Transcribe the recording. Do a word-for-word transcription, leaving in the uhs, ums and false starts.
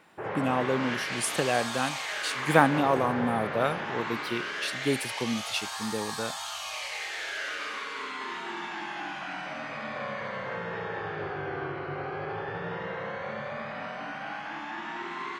Binaların oluşduğu sitelerden işte güvenli alanlarda oradaki işte gated community şeklinde orada